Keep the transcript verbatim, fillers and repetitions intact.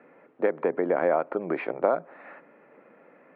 debdebeli hayatın dışında